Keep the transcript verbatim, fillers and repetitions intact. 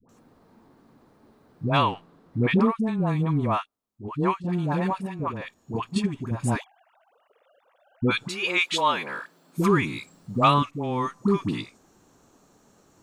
なお、メトロ線内のみはご乗車になれませんのでご注意ください。The ティーエイチ Liner three, ground floor Kuki.